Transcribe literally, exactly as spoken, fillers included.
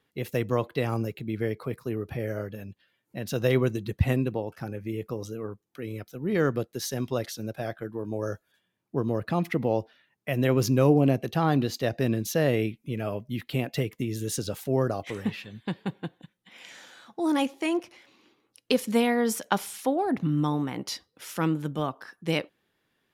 if they broke down, they could be very quickly repaired. And and so they were the dependable kind of vehicles that were bringing up the rear, but the Simplex and the Packard were more were more comfortable. And there was no one at the time to step in and say, you know, you can't take these. This is a Ford operation. Well, and I think if there's a Ford moment from the book that